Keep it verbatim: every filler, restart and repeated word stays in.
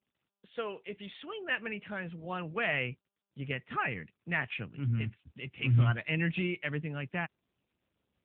so if you swing that many times one way, you get tired naturally. Mm-hmm. It's, it takes mm-hmm. a lot of energy, everything like that.